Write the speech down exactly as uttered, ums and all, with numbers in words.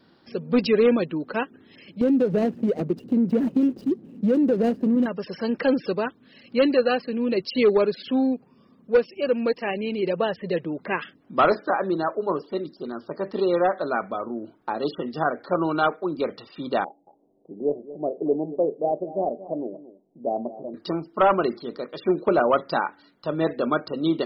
su bijire ma doka, yanda za su yi abu cikin jahilci, yanda za su nuna ba su san kansu ba, yanda za su nuna cewar su wasu irin mutane ne da ba su da doka. Barista Amina Umar Sani kenan sakatariyar yaɗa labaru a reshen jihar Kano na kungiyar Tafida. Kungiyar hukumar ilimin bai ɗaya ta jihar Kano da makarantun firamare ke karkashin kulawarta ta mayar da martani da